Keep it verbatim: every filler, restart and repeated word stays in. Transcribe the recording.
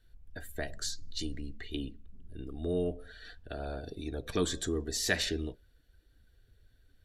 affects G D P. And the more, uh, you know, closer to a recession